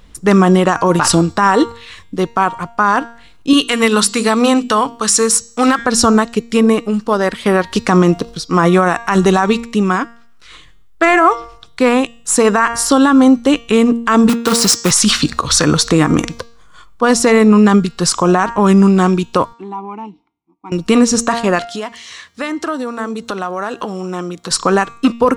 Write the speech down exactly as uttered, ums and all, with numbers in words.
de manera horizontal, de par a par. Y en el hostigamiento, pues es una persona que tiene un poder jerárquicamente pues, mayor al de la víctima, pero que se da solamente en ámbitos específicos el hostigamiento. Puede ser en un ámbito escolar o en un ámbito laboral. Cuando tienes esta jerarquía dentro de un ámbito laboral o un ámbito escolar. ¿Y por